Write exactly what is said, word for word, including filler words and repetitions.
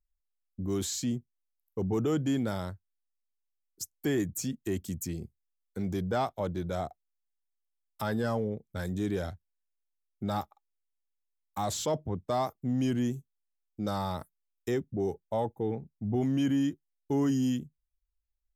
gosi, obodo dị na steeti Ekiti, ndịda ọdịda anyanwụ Nigeria, na-asọpụta mmiri na-ekpo ọkụ bụ mmiri oyi